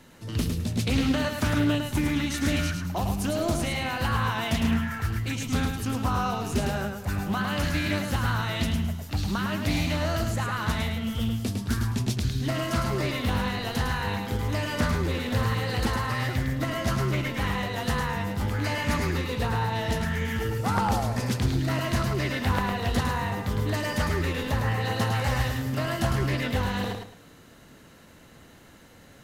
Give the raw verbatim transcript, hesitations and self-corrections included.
In der Fremde fühle ich mich oft so sehr allein. Ich möchte zu Hause mal wieder sein, mal wieder sein. Let it on be la la la, let it on be la la la, let it on be la la la, let it on be la la. Let it on be la la la, let it on be la la la, let it on be la.